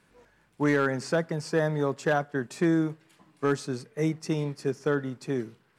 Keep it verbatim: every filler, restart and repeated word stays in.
We are in Second Samuel chapter two, verses eighteen to thirty-two.